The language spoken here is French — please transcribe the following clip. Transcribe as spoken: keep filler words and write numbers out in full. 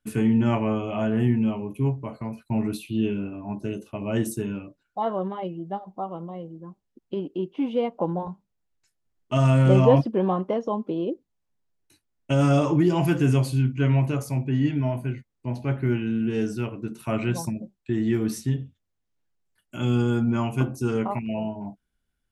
Je fais une heure euh, aller, une heure retour. Par contre, quand je suis euh, en télétravail, c'est euh, Pas vraiment évident, pas vraiment évident. Et, et tu gères comment? Les heures euh, supplémentaires sont payées? Euh, oui, en fait, les heures supplémentaires sont payées, mais en fait, je pense pas que les heures de trajet sont Bon, payées aussi. Euh, mais en fait, euh, ok. quand,